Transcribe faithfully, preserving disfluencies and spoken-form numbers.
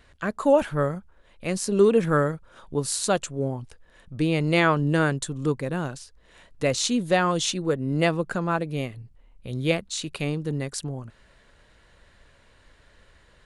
I caught her and saluted her with such warmth, being now none to look at us, that she vowed she would never come out again, and yet she came the next morning.